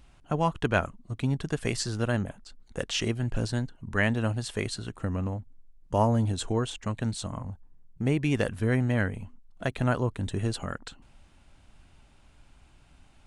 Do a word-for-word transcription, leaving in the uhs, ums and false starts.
I walked about, looking into the faces that I met, that shaven peasant, branded on his face as a criminal, bawling his hoarse, drunken song, may be that very merry. I cannot look into his heart.